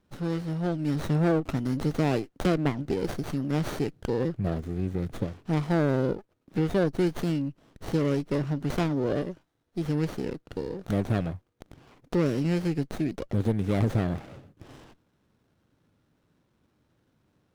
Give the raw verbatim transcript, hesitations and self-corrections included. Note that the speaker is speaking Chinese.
除了是后面时候可能就在在忙别的事情，我们要写歌，脑子一直在转。然后比如说我最近写了一个很不像我以前会写的歌。你要唱吗？对，因为是一个剧的。我说你现在要唱吗？